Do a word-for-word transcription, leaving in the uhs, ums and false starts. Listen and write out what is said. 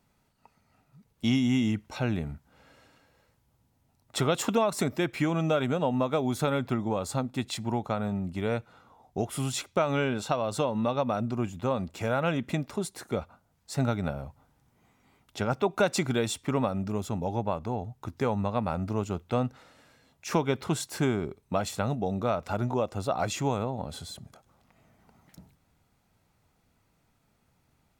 이이이팔 님. 제가 초등학생 때 비 오는 날이면 엄마가 우산을 들고 와서 함께 집으로 가는 길에 옥수수 식빵을 사와서 엄마가 만들어주던 계란을 입힌 토스트가 생각이 나요. 제가 똑같이 그 레시피로 만들어서 먹어봐도 그때 엄마가 만들어줬던 추억의 토스트 맛이랑은 뭔가 다른 것 같아서 아쉬워요. 하셨습니다.